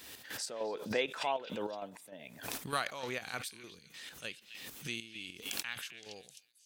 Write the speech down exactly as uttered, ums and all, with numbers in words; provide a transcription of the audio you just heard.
So they call it the wrong thing. Right. Oh, yeah, absolutely. Like, the actual